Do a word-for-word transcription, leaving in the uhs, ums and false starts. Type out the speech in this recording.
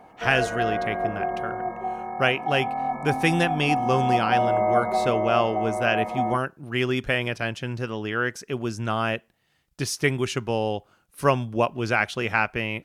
has really taken that turn, right? Like, the thing that made Lonely Island work so well was that if you weren't really paying attention to the lyrics, it was not distinguishable from what was actually happening